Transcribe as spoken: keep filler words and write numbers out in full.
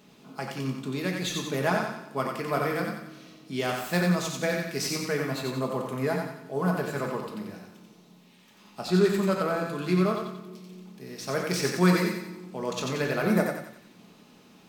a quien tuviera que superar cualquier barrera y hacernos ver que siempre hay una segunda oportunidad o una tercera oportunidad. Así lo difunde a través de tus libros, de saber que se puede, o los ocho mil de la vida.